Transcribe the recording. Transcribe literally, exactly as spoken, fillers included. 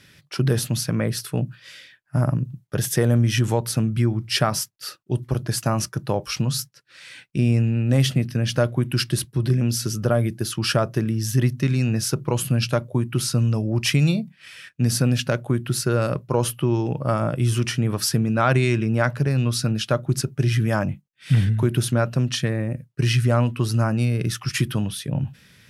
чудесно семейство. А, през целия ми живот съм бил част от протестантската общност и днешните неща, които ще споделим с драгите слушатели и зрители, не са просто неща, които са научени, не са неща, които са просто а, изучени в семинария или някъде, но са неща, които са преживяни, mm-hmm. които смятам, че преживяното знание е изключително силно.